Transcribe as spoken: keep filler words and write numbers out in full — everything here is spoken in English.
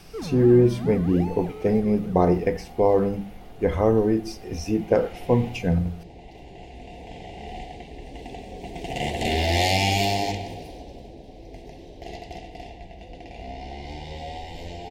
Series may be obtained by exploring the Horowitz zeta function.